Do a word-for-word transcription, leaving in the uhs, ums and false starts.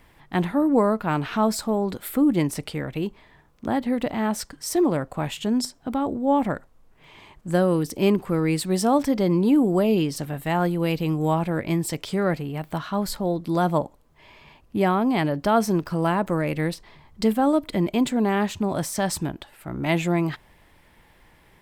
and her work on household food insecurity led her to ask similar questions about water. Those inquiries resulted in new ways of evaluating water insecurity at the household level. Young and a dozen collaborators developed an international assessment for measuring